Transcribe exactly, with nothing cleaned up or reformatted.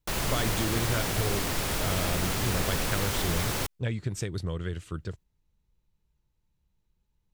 by doing that whole, um, you know, by countersuing. Now, you can say it was motivated for different